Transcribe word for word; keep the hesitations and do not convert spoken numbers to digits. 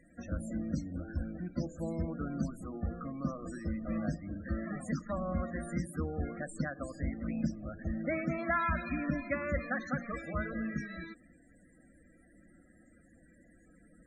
Plus profond de nos eaux, comme origine de la vie, surfant des ciseaux, cascades en débris, et les lacs qui nous guettent à chaque point de vue.